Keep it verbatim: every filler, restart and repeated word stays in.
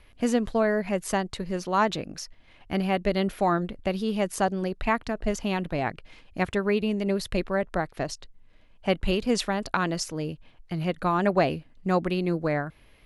his employer had sent to his lodgings, and had been informed that he had suddenly packed up his handbag after reading the newspaper at breakfast, had paid his rent honestly, and had gone away, nobody knew where.